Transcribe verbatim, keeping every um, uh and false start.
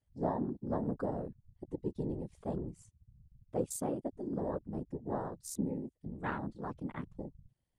Long, long ago, at the beginning of things, they say that the Lord made the world smooth and round like an apple,